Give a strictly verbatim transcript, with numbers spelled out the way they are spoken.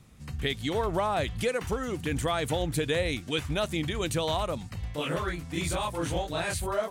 Pick your ride, get approved, and drive home today with nothing due until autumn. But hurry, these offers won't last forever.